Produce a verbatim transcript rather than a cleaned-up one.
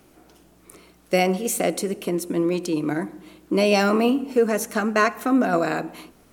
Then he said to the kinsman redeemer, Naomi, who has come back from Moab,